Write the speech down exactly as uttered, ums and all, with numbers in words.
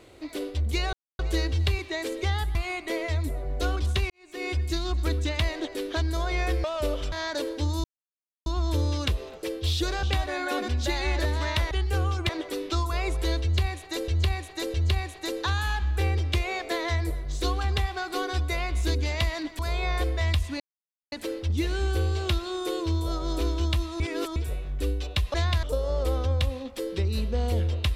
Guilty feet and scared them. Though it's easy to pretend. I know you're not a fool. Should have better run a chain of friend. The wasted chance, the chance, the chance that I've been given. So we're never gonna dance again. The way I dance with you.